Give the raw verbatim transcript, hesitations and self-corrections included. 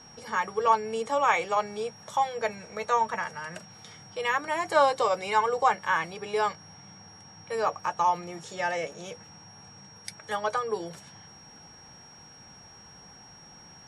หาดูลอนนี้เท่าไหร่ลอนนี้ท่องกันไม่ต้องขนาดนั้นโอเคนะเพราะฉะนั้นถ้าเจอโจทย์แบบนี้น้องรู้ก่อนอ่านนี่เป็นเรื่องเรื่องแบบอะตอมนิวเคลียร์อะไรอย่างนี้น้องก็ต้องดู